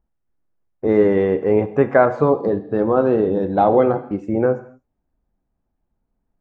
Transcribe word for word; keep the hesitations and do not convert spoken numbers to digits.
Eh, en este caso, el tema del agua en las piscinas